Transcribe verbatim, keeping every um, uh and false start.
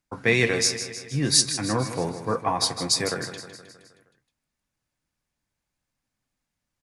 Barbados, Uist and Norfolk were also considered.